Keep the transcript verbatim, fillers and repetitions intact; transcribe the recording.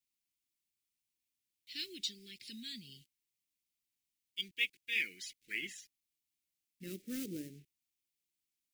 How would you like the money? In big bills, please. No problem.